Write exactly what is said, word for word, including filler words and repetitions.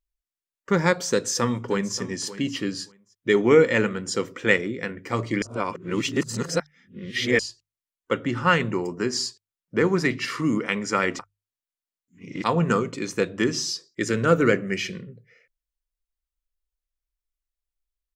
Perhaps at some points in his speeches there were elements of play and calculation, but behind all this there was a true anxiety. Our note is that this is another admission